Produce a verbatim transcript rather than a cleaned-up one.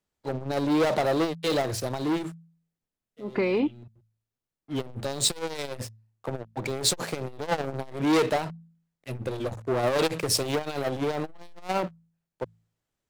como una liga paralela que se llama Live. Ok. Y entonces, como que eso generó una grieta entre los jugadores que se iban a la liga nueva,